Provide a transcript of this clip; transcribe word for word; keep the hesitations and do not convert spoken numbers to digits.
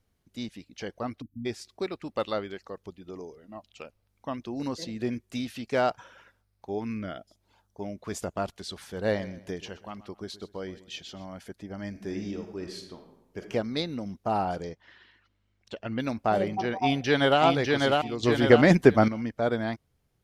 identifichi, cioè quanto quello tu parlavi del corpo di dolore, no? Cioè quanto uno si identifica con, con questa parte sofferente, cioè quanto questo poi ci sono effettivamente io questo, perché a me non pare, cioè, a me non pare in, ge- in generale, in generale filosoficamente, ma non mi pare neanche